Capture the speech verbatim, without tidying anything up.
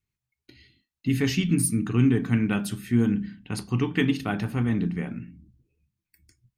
Die verschiedensten Gründe können dazu führen, dass Produkte nicht weiter verwendet werden.